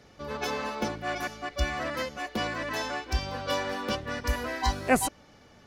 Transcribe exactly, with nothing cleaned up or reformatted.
Essa